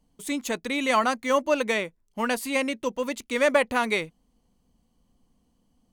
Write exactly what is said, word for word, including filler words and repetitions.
ਤੁਸੀਂ ਛੱਤਰੀ ਲਿਆਉਣਾ ਕਿਉਂ ਭੁੱਲ ਗਏ? ਹੁਣ ਅਸੀਂ ਇੰਨੀ ਧੁੱਪ ਵਿੱਚ ਕਿਵੇਂ ਬੈਠਾਂਗੇ?